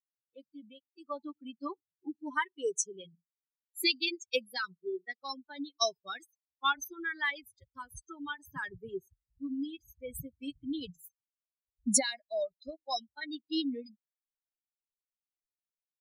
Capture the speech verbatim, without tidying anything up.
একটি ব্যক্তিগতকৃত উপহার পেয়েছিলেন। Second example, the company offers personalised customer service to meet specific needs, যার অর্থ কোম্পানিটি